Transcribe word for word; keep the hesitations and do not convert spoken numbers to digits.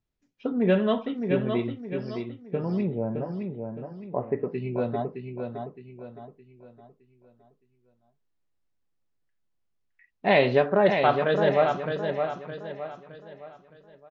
Se eu não me engano, não, se eu não me engano, não, se eu não me engano, não, se eu não me engano, não me engano, pode ser que eu esteja enganado, pode ser que eu esteja enganado, esteja enganado, esteja enganado, esteja enganado, esteja enganado. É, já para estar preservar, preservar, preservar, preservar, preservar.